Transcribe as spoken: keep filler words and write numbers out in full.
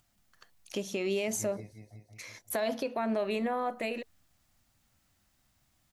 Qué heavy eso. ¿Sabes que cuando vino Taylor